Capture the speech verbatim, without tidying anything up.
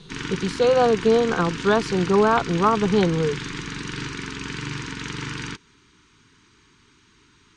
If you say that again, I'll dress and go out and rob a hen roost.